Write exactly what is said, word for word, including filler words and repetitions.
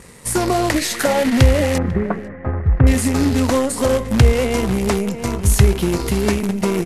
Самалышкан элди, эзимди козгоп менин секетимди.